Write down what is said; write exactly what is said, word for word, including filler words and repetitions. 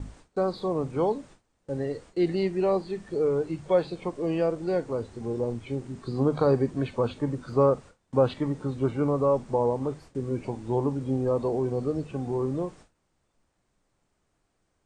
sonra Jon hani Ellie'ye birazcık e, ilk başta çok önyargılı yaklaştı böyle. Yani çünkü kızını kaybetmiş, başka bir kıza başka bir kız çocuğuna daha bağlanmak istemiyor. Çok zorlu bir dünyada oynadığın için bu oyunu